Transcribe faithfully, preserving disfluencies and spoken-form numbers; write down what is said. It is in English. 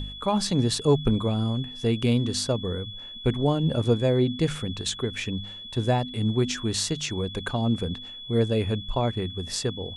Crossing this open ground, they gained a suburb, but one of a very different description to that in which was situate the convent where they had parted with Sybil.